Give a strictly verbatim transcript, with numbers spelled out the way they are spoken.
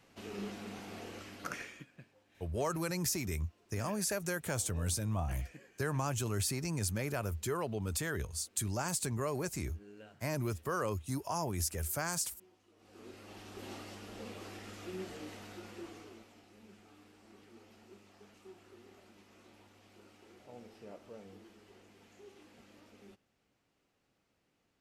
Award-winning seating, they always have their customers in mind. Their modular seating is made out of durable materials to last and grow with you. And with Burrow, you always get fast. I want to see how it brings.